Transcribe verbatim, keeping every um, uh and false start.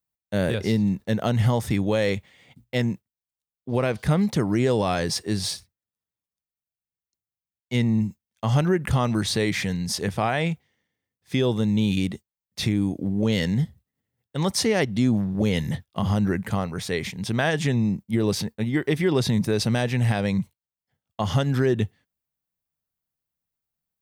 uh, yes. in an unhealthy way. And what I've come to realize is in a hundred conversations, if I feel the need to win, and let's say I do win a hundred conversations. Imagine you're listening, you're, if you're listening to this, imagine having a hundred